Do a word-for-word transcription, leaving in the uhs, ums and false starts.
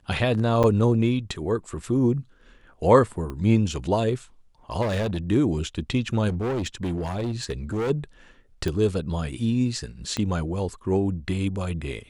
I had now no need to work for food or for means of life. All I had to do was to teach my boys to be wise and good, to live at my ease and see my wealth grow day by day.